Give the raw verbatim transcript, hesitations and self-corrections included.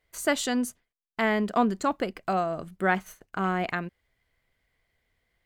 sessions. And on the topic of breath, I am